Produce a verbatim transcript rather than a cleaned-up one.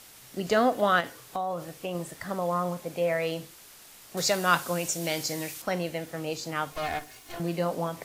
We don't want all of the things that come along with the dairy, which I'm not going to mention. There's plenty of information out there. And we don't want